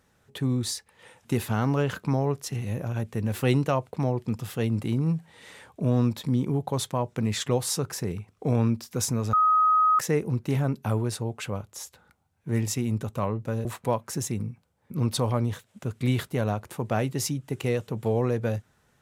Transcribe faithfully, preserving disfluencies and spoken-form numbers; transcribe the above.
Haus die Fähnrich gemalt. Er hat einen Freund abgemalt und eine Freundin. Und mein Urgroßpapa war Schlosser. Und das sind also und die haben auch so geschwätzt, weil sie in der Talbe aufgewachsen sind. Und so habe ich den gleichen Dialekt von beiden Seiten gehört, obwohl eben